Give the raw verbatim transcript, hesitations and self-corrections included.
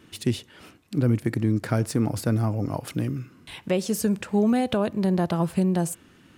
wichtig, damit wir genügend Kalzium aus der Nahrung aufnehmen. Welche Symptome deuten denn darauf hin, dass